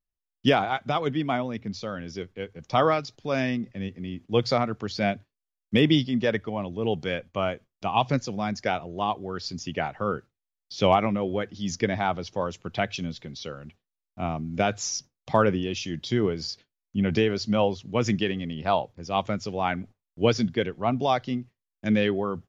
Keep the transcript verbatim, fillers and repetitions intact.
Yeah, that would be my only concern is if if Tyrod's playing and he, and he looks one hundred percent, maybe he can get it going a little bit, but the offensive line's got a lot worse since he got hurt. So I don't know what he's going to have as far as protection is concerned. Um, that's part of the issue too is, you know, Davis Mills wasn't getting any help. His offensive line wasn't good at run blocking, and they were